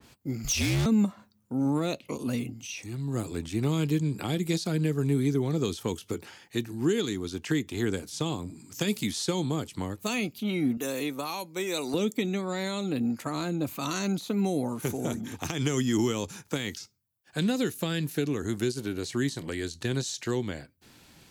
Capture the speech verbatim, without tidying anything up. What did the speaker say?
Jim Rutledge. Jim Rutledge. You know, I didn't, I guess I never knew either one of those folks, but it really was a treat to hear that song. Thank you so much, Mark. Thank you, Dave. I'll be looking around and trying to find some more for you. I know you will. Thanks. Another fine fiddler who visited us recently is Dennis Stromat.